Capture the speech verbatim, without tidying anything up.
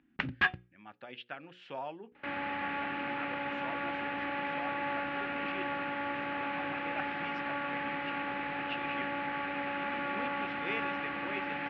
O nematóide está no solo. A água do solo, nós somos no solo, está protegido. A maneira física permite atingir. E muitos deles, depois, eles